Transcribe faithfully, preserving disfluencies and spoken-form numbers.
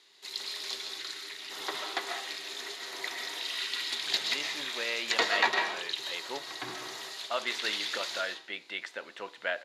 This is where you make a move, people. Obviously, you've got those big dicks that we talked about